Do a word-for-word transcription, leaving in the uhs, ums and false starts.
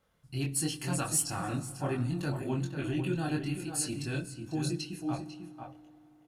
hebt sich Kasachstan vor dem Hintergrund regionaler Defizite positiv ab.